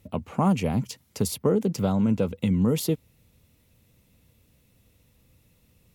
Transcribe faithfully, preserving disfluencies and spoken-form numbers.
a project to spur the development of immersive